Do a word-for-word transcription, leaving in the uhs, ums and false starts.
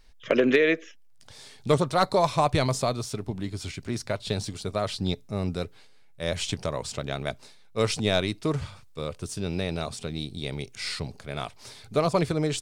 Faleminderit. Doktor Trako, hapja ambasadës së Republikës së Shqipërisë ka qenë sigurisht thash një ëndër e shqiptarë australianëve. Është një arritur për të cilën ne në Australi jemi shumë krenar. Do na thoni fillimisht